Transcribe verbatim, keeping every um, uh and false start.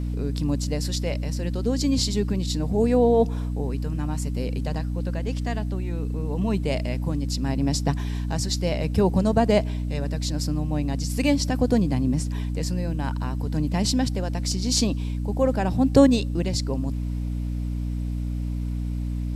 気持ちで、そしてそれと同時に四十九日の法要を営ませていただくことができたらという思いで今日参りました。そして今日この場で私のその思いが実現したことになります。でそのようなことに対しまして私自身心から本当に嬉しく思って